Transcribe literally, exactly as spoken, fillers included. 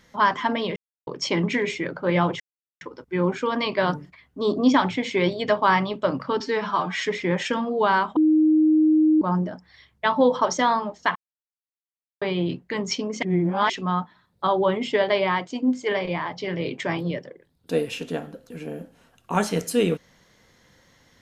话，他们也是有前置学科要求的。比如说那个、嗯、你你想去学医的话，你本科最好是学生物啊光的，然后好像法会更倾向于啊什么呃文学类啊、经济类啊这类专业的人。对，是这样的，就是而且最有